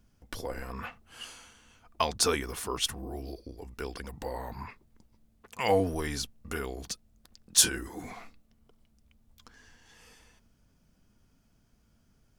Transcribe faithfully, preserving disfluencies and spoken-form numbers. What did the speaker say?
plan. I'll tell you the first rule of building a bomb. Always build two.